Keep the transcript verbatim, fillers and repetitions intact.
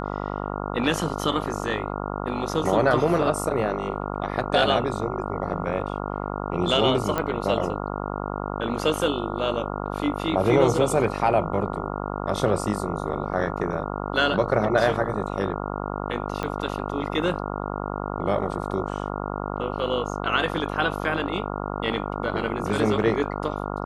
الناس هتتصرف ازاي؟ ما هو المسلسل انا عموما تحفة. اصلا يعني حتى لا العاب لا الزومبيز ما بحبهاش. يعني لا لا، الزومبيز مش انصحك بحبها بالمسلسل. قوي. المسلسل لا لا، في في في بعدين نظرة المسلسل مخ... اتحلب برضو عشرة سيزونز ولا حاجه كده. لا لا، بكره انت انا اي شفت؟ حاجه تتحلب. انت شفت عشان تقول كده؟ لا ما شفتوش. طب خلاص، عارف اللي اتحلب فعلا ايه؟ يعني ب- انا بالنسبة لي ذا بريزون ووكينج بريك. ديد تحفة.